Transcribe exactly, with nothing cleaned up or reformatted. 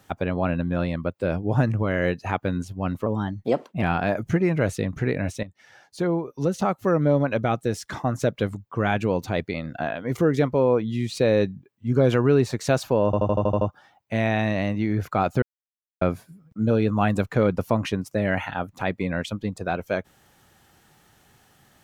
happen in one in a million, but the one where it happens one for one. Yep. Yeah, pretty interesting, pretty interesting. So let's talk for a moment about this concept of gradual typing. I mean, for example, you said you guys are really successful and you've got thirty of million lines of code. The functions there have typing or something to that effect.